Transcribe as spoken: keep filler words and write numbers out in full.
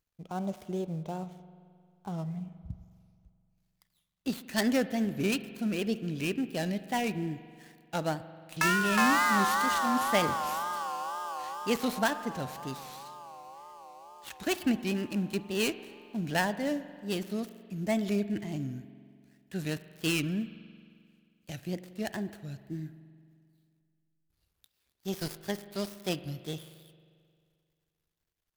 und alles leben darf. Amen. Ich kann dir den Weg zum ewigen Leben gerne zeigen, aber klingeln musst du schon selbst. Jesus wartet auf dich. Sprich mit ihm im Gebet und lade Jesus in dein Leben ein. Du wirst sehen, er wird dir antworten. Jesus Christus segne dich.